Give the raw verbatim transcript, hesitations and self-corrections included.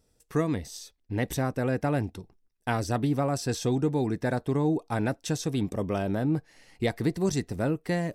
Promise, Nepřátelé talentu, a zabývala se soudobou literaturou a nadčasovým problémem, jak vytvořit velké